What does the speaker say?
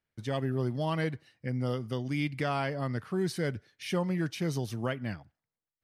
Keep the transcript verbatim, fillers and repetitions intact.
the job he really wanted. And the, the lead guy on the crew said, show me your chisels right now.